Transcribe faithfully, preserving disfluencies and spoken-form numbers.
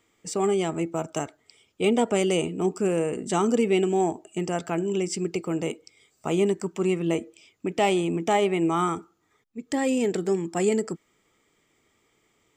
சோனையாவை பார்த்தார். ஏண்டா பயலே, நோக்கு ஜாங்கிரி வேணுமோ என்றார் கண்களை சிமிட்டிக்கொண்டே. பையனுக்கு புரியவில்லை. மிட்டாயி மிட்டாயி வேணுமா? மிட்டாயி என்றதும் பையனுக்கு